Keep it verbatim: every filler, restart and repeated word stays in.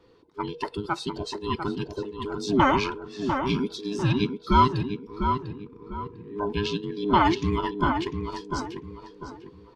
Dans les cartographies concernées les codes de production d'images, j'ai utilisé les codes langagés de l'image de l'époque.